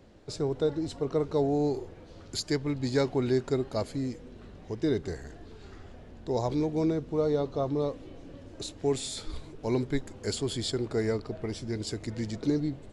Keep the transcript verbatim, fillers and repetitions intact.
ऐसे होता है तो इस प्रकार का वो स्टेपल वीज़ा को लेकर काफ़ी होते रहते हैं। तो हम लोगों ने पूरा यहाँ का हमारा स्पोर्ट्स ओलंपिक एसोसिएशन का यहाँ का प्रेसिडेंट सेक्रेटरी जितने भी